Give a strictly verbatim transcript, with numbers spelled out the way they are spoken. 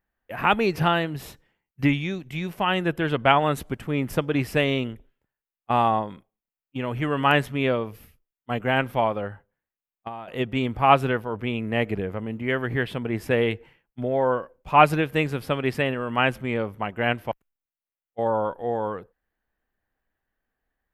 how many times do you do you find that there's a balance between somebody saying, um, you know, he reminds me of my grandfather, uh, it being positive or being negative? I mean, do you ever hear somebody say more positive things of somebody saying it reminds me of my grandfather, or or